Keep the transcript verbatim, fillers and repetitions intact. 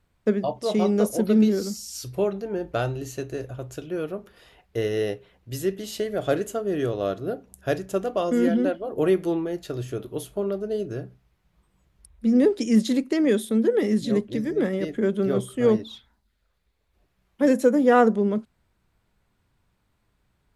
Tabii Abla şeyin hatta nasıl o da bir bilmiyorum. spor değil mi? Ben lisede hatırlıyorum. Ee, bize bir şey ve harita veriyorlardı. Haritada bazı Hı hı. yerler var. Orayı bulmaya çalışıyorduk. O sporun adı neydi? Bilmiyorum ki, izcilik demiyorsun değil mi? İzcilik Yok, gibi mi izcilik değil. Yok, yapıyordunuz? Yok. hayır. Haritada yer bulmak.